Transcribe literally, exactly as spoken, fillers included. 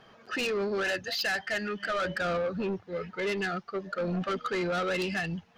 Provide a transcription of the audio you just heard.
kwibohora dushaka nuko abagabo bahunga abagore n'abakobwa bumva ko iwabo ari hano.